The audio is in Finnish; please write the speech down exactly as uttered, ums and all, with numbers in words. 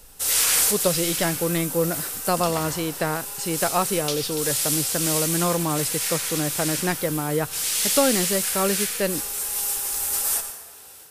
putosi ikään kuin, niin kuin tavallaan siitä, siitä asiallisuudesta, missä me olemme normaalisti tottuneet hänet näkemään. Ja, ja toinen seikka oli sitten